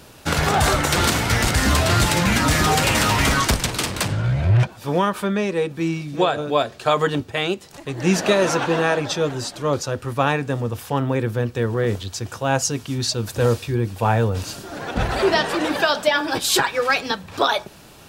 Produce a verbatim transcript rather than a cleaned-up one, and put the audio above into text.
If it weren't for me, they'd be... What, uh, what, covered in paint? Hey, these guys have been at each other's throats. I provided them with a fun way to vent their rage. It's a classic use of therapeutic violence. That's when you fell down and I shot you right in the butt.